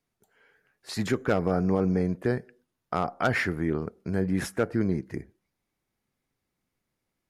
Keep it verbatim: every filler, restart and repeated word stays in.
Si giocava annualmente a Asheville negli Stati Uniti.